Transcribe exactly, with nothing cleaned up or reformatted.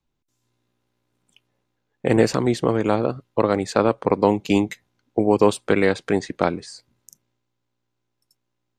En esa misma velada, organizada por Don King, hubo dos peleas principales.